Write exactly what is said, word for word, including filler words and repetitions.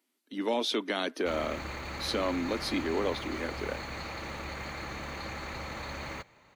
You've also got uh, some, let's see here, what else do we have today?